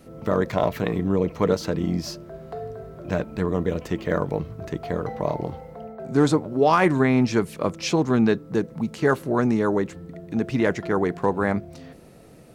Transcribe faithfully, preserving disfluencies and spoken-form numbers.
very confident. He really put us at ease that they were going to be able to take care of him and take care of the problem. There's a wide range of, of children that, that we care for in the airway, in the pediatric airway program.